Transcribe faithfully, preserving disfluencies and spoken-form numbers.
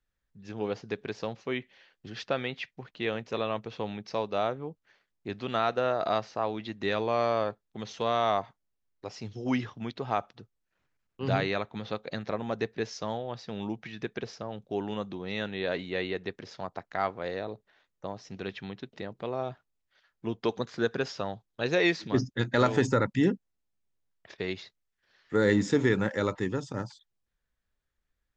desenvolver essa depressão foi justamente porque antes ela era uma pessoa muito saudável e do nada a saúde dela começou a assim ruir muito rápido. Daí Uhum. ela começou a entrar numa depressão, assim, um loop de depressão, coluna doendo e aí, aí a depressão atacava ela. Então, assim, durante muito tempo ela lutou contra essa depressão. Mas é isso, mano. Ela fez Eu terapia? fez. Aí você vê, né? Ela teve acesso.